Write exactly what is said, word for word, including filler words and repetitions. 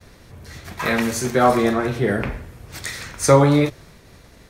And this is Belvian right here. So when you